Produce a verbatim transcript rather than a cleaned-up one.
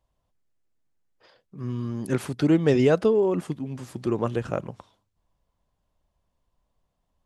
Mm, ¿el futuro inmediato o el fu- un futuro más lejano?